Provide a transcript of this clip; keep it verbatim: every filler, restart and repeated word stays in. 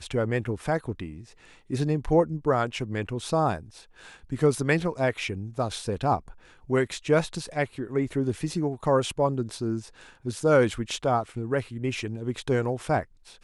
to our mental faculties is an important branch of mental science, because the mental action thus set up works just as accurately through the physical correspondences as those which start from the recognition of external facts,